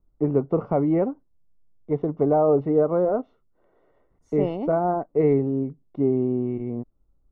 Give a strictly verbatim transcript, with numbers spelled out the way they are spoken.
el doctor Javier, que es el pelado de silla de ruedas. Sí. Está el que